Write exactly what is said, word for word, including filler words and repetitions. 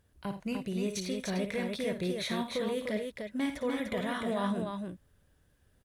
अपने पीएचडी कार्यक्रम की अपेक्षाओं को लेकर मैं थोड़ा डरा हुआ हूँ।